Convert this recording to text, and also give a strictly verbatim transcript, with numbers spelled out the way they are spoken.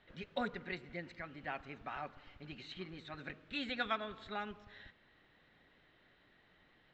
die ooit een presidentskandidaat heeft behaald in de geschiedenis van de verkiezingen van ons land.